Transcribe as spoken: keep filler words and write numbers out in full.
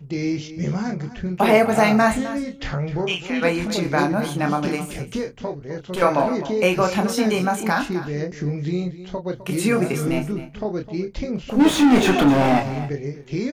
おはようございます。英会話 YouTuber のひなまむです。今日も英語を楽しんでいますか？月曜日ですね。今週ね、ちょっとね、